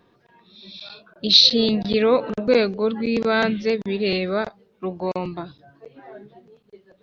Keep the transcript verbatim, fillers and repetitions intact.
ishingiro Urwego rw Ibanze bireba rugomba